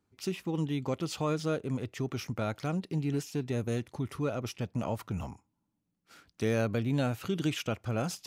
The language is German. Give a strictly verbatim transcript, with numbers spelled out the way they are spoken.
neunzehnhundertneunundsiebzig wurden die Gotteshäuser im äthiopischen Bergland in die Liste der Weltkulturerbestätten aufgenommen. Der Berliner Friedrichstadtpalast